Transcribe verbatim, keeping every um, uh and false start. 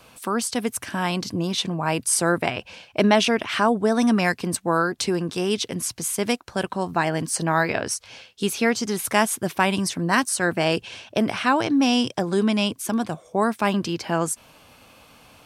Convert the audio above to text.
first-of-its-kind nationwide survey. It measured how willing Americans were to engage in specific political violence scenarios. He's here to discuss the findings from that survey and how it may illuminate some of the horrifying details